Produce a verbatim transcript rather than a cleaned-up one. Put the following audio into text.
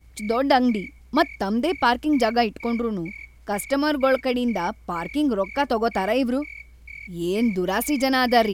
ಇಷ್ಟ್ ದೊಡ್ಡ್ ಅಂಗ್ಡಿ ಮತ್ ತಮ್ದೇ ಪಾರ್ಕಿಂಗ್ ಜಾಗಾ ಇಟ್ಕೊಂಡ್ರುನೂ ಕಸ್ಟಮರ್‌ಗೊಳ್ ಕಡಿಂದ ಪಾರ್ಕಿಂಗ್ ರೊಕ್ಕಾ ತೊಗೋತಾರ ಇವ್ರು? ಏನ್ ದುರಾಸಿ ಜನ ಅದಾರ್ರೀ!